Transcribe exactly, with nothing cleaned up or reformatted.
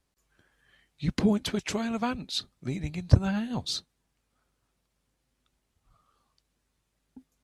You point to a trail of ants leading into the house.